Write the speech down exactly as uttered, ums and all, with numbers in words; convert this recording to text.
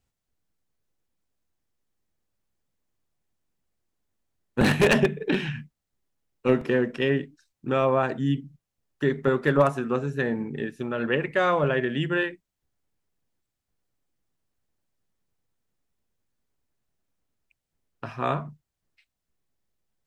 Ok, ok. No, va. ¿Y qué, pero qué lo haces? ¿Lo haces en, es en una alberca o al aire libre? Ajá.